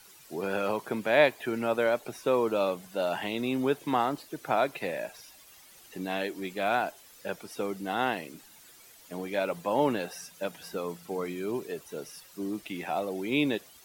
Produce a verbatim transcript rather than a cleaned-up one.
Welcome back to another episode of the Hanging with Monster podcast. Tonight we got episode nine, and we got a bonus episode for you. It's a spooky Halloween